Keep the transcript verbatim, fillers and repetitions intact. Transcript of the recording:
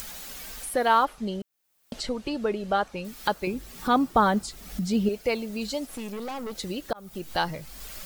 ਸਰਾਫ਼ ਨੇ ਛੋਟੀ ਬੜੀ ਬਾਤੇਂ ਅਤੇ ਹਮ ਪਾਂਚ ਜਿਹੇ ਟੈਲੀਵਿਜ਼ਨ ਸੀਰੀਅਲਾਂ ਵਿੱਚ ਵੀ ਕੰਮ ਕੀਤਾ ਹੈ।